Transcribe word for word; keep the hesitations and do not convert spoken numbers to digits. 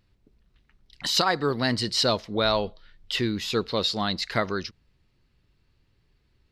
Cyber lends itself well to surplus lines coverage.